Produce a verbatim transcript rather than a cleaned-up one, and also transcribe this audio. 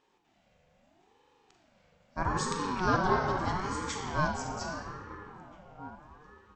Русские видео две тысячи двадцать.